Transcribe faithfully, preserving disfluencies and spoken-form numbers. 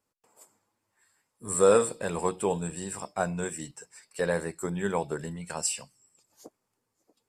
Veuve, elle retourne vivre à Neuwied, qu'elle avait connu lors de l'émigration.